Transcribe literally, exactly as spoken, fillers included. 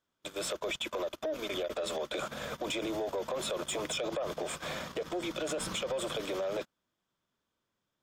w wysokości ponad pół miliarda złotych. Udzieliło go konsorcjum trzech banków. Jak mówi prezes Przewozów Regionalnych